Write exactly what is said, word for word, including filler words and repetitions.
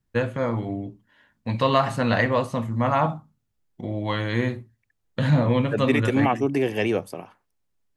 ندافع و... ونطلع احسن لعيبه اصلا في الملعب وايه ونفضل تبديلة إمام عاشور مدافعين. دي كانت غريبة بصراحة.